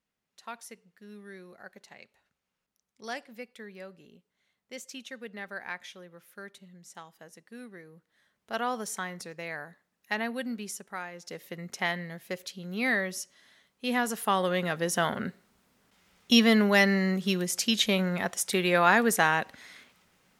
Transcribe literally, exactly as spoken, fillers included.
toxic guru archetype. Like Victor Yogi, this teacher would never actually refer to himself as a guru, but all the signs are there, and I wouldn't be surprised if in ten or fifteen years he has a following of his own. Even when he was teaching at the studio I was at,